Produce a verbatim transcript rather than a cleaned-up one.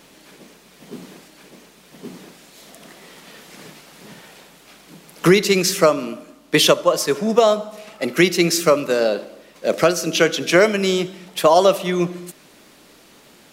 Greetings from Bishop Bosse Huber, and greetings from the uh, Protestant Church in Germany to all of you.